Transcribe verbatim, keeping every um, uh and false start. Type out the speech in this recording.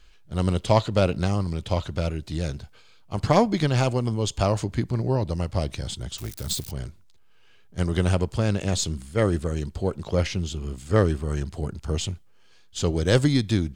And I'm going to talk about it now, and I'm going to talk about it at the end. I'm probably going to have one of the most powerful people in the world on my podcast next week. That's the plan. And we're going to have a plan to ask some very, very important questions of a very, very important person. So whatever you do,